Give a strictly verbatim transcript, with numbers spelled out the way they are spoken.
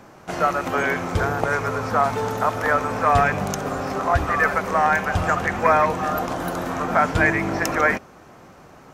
Sun and moon, stand over the sun, up the other side, slightly different line, but jumping well, a fascinating situation.